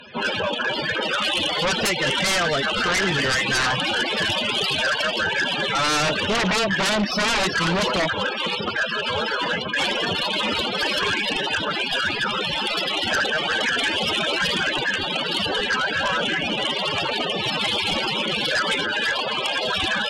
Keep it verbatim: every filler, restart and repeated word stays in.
We'll take a tail like crazy right now. Uh, we're about downside from Nickel.